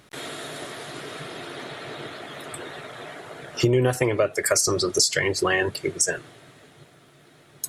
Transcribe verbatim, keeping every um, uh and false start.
He knew nothing about the customs of the strange land he was in.